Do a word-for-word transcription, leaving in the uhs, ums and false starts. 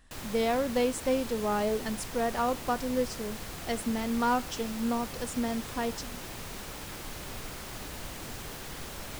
There they stayed a while and spread out but a little, as men marching, not as men fighting.